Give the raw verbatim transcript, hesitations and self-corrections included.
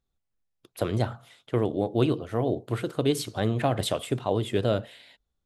怎么讲？就是我我有的时候我不是特别喜欢绕着小区跑，我觉得